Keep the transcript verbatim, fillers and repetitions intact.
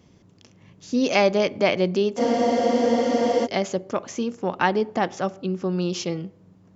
He added that the data as a proxy for other types of information